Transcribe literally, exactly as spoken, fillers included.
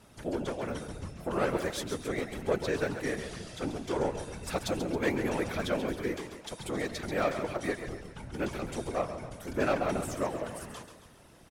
보건 정원은 코로나십구 백신 접종의 두 번째 단계 전국적으로 사천오백 명의 가정의들이 접종에 참여하기로 합의했고, 이는 당초보다 두 배나 많은 수라고 말했습니다.